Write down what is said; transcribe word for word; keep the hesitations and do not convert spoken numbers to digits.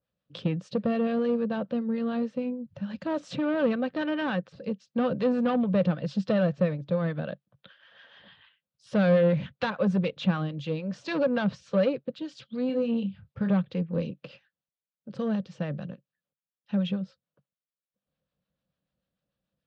kids to bed early without them realizing. They're like, "Oh, it's too early." I'm like, "No, no, no. It's it's not. This is normal bedtime. It's just daylight savings. Don't worry about it." So that was a bit challenging. Still got enough sleep, but just really productive week. That's all I had to say about it. How was yours?